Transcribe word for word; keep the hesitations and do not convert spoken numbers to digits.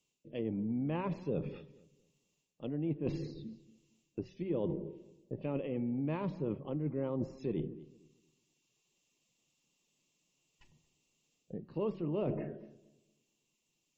a massive, underneath this, this field, they found a massive underground city. A closer look,